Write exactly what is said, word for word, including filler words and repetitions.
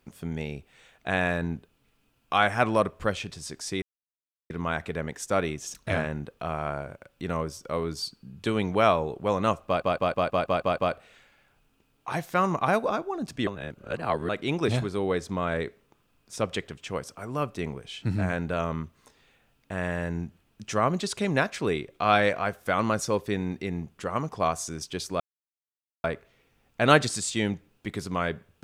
for me. And I had a lot of pressure to succeed in my academic studies, yeah. and uh, you know, I was I was doing well, well enough, but but but but but but but, but I found I I wanted to be like English yeah. was always my subject of choice. I loved English, mm-hmm. and um, and drama just came naturally. I I found myself in in drama classes, just like like, and I just assumed because of my